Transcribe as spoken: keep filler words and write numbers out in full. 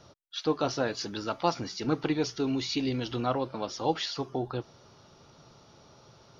Что касается безопасности, мы приветствуем усилия международного сообщества по укреплению